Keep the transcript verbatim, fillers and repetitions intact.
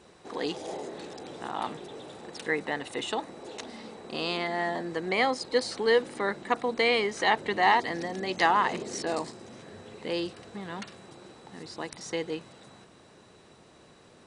Um, it's very beneficial. And the males just live for a couple days after that, and then they die. So they, you know, I always like to say they